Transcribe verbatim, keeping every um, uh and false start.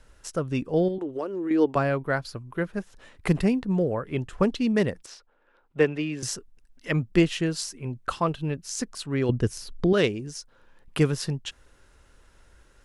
of the old one-reel biographs of Griffith contained more in twenty minutes than these ambitious, incontinent six-reel displays give us in